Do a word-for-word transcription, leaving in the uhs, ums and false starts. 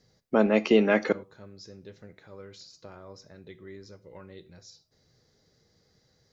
Maneki Neko comes in different colors, styles, and degrees of ornateness.